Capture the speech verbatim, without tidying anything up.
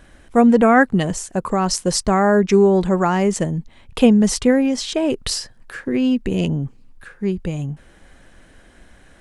From the darkness across the star-jeweled horizon came mysterious shapes, creeping, creeping.